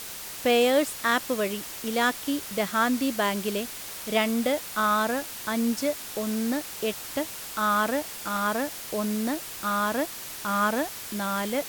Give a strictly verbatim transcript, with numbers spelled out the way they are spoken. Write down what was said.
payers app വഴി ഇലാക്കി ദെഹാന്തി ബാങ്കിലെ രണ്ട് ആറ് അഞ്ച് ഒന്ന് എട്ട് ആറ് ആറ് ഒന്ന് ആറ് ആറ് നാല്